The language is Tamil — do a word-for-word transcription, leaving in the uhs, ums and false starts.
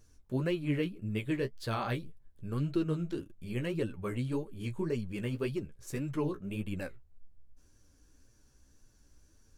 புனைஇழை நெகிழச் சாஅய் நொந்துநொந்து இனையல் வழியோ இகுளை வினைவயின் சென்றோர் நீடினர்